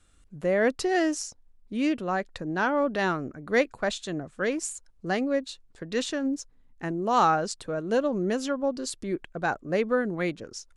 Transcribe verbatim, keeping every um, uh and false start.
There it is. You'd like to narrow down a great question of race, language, traditions, and laws to a little miserable dispute about labor and wages.